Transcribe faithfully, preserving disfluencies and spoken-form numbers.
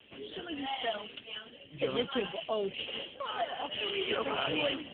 Some of yourself. Get your own.